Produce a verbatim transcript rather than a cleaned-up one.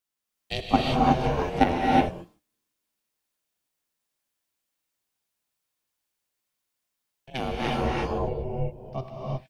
E poi